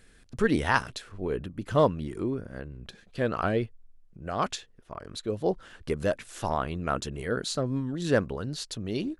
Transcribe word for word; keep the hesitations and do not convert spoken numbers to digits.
The pretty hat would become you, and can I not, if I am skillful, give that fine mountaineer some resemblance to me?"